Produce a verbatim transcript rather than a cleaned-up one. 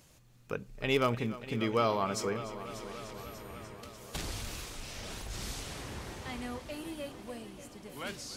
But any of them can, can do well, honestly. I know eighty-eight ways to defeat. Let's